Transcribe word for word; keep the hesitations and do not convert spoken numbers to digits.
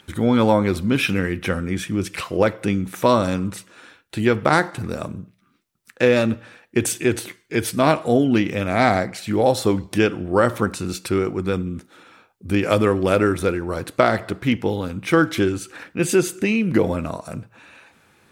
Going along his missionary journeys, he was collecting funds to give back to them. And it's it's it's not only in Acts, you also get references to it within the other letters that he writes back to people and churches. And it's this theme going on.